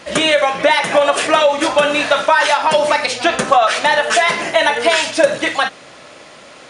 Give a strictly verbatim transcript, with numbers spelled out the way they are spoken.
Yeah, I'm back on the flow. You gon' need the fire hose like a strip club. Matter of fact, and I came to get my